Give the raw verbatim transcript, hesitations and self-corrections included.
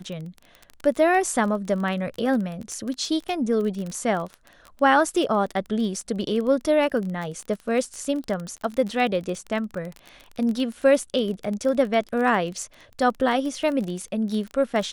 but there are some of the minor ailments which he can deal with himself, whilst he ought at least to be able to recognize the first symptoms of the dreaded distemper, and give first aid until the vet arrives to apply his remedies and give professional